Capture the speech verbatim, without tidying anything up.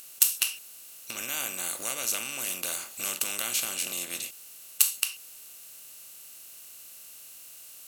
munaana wabazamu mwenda notunga nshanju n'ibiri.